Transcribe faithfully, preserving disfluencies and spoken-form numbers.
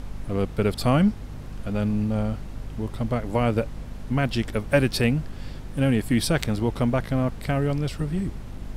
of a bit of time, and then uh, we'll come back via the magic of editing. In only a few seconds we'll come back and I'll carry on this review.